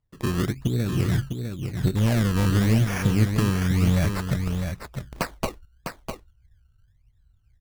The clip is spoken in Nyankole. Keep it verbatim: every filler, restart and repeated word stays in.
birikwiragura biri aha rubaju rw'emiti y'ebicoori bya kitaka.